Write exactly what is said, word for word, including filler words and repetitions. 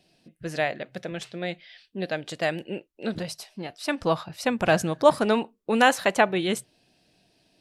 в Израиле, потому что мы, ну, там, читаем, ну, то есть, нет, всем плохо, всем по-разному плохо, но у нас хотя бы есть